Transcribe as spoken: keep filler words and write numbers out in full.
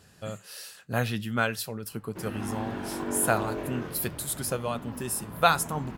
Heu, là, j'ai du mal sur le truc autorisant. Ça raconte en fait tout ce que ça veut raconter, c'est vaste, hein, beaucoup